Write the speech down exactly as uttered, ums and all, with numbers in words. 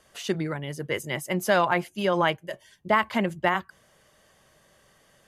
should be run as a business. And so I feel like the, that kind of back